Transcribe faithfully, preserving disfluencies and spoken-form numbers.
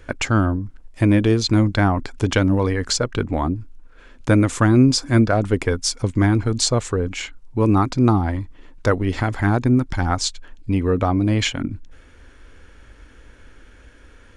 a term, and it is no doubt the generally accepted one, then the friends and advocates of manhood suffrage will not deny that we have had in the past Negro domination.